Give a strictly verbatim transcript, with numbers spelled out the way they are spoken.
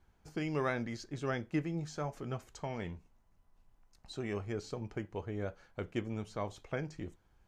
The theme around is, is around giving yourself enough time. So you'll hear some people here have given themselves plenty of